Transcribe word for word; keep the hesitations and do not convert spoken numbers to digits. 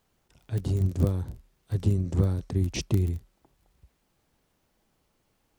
один два один два три четыре